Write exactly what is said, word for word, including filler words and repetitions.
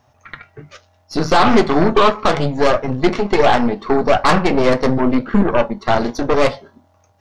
Zusammen mit Rudolf Pariser entwickelte er eine Methode, angenäherte Molekülorbitale zu berechnen.